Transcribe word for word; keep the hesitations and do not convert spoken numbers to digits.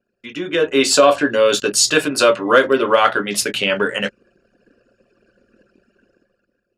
you do get a softer nose that stiffens up right where the rocker meets the camber, and it